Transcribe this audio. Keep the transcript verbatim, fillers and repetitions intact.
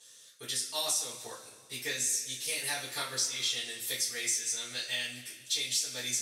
which is also important because you can't have a conversation and fix racism and change somebody's